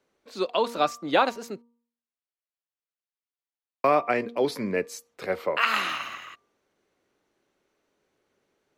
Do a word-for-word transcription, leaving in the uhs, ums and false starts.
So ausrasten. Ja, das ist ein... War ein Außennetztreffer. Ah.